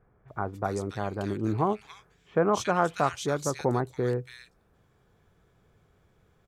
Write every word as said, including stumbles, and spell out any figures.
از بیان کردن اینها، شناخت هر شخصیت و کمک به